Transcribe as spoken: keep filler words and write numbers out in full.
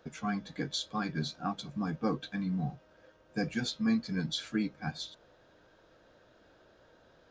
trying to get spiders out of my boat anymore, they're just maintenance-free pests.